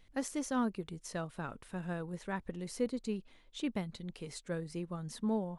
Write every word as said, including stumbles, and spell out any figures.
As this argued itself out for her with rapid lucidity, she bent and kissed Rosie once more.